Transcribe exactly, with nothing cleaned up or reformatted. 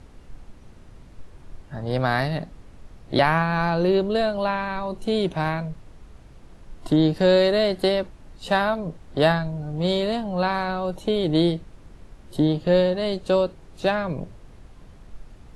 อันนี้ไหมอย่าลืมเรื่องราวที่ผ่านที่เคยได้เจ็บช้ำยังมีเรื่องราวที่ดีที่เคยได้จดจำ